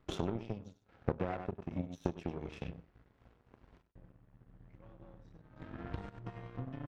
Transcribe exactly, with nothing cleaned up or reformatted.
solutions adapted to each situation.